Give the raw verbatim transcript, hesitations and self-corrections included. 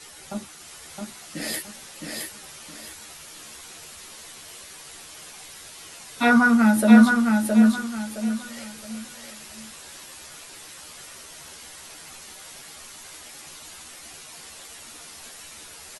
हाँ हाँ हाँ समझ हाँ हाँ समझ हाँ समझ